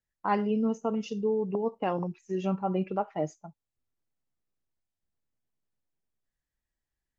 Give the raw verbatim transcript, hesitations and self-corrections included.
ali no restaurante do, do hotel, não precisa jantar dentro da festa.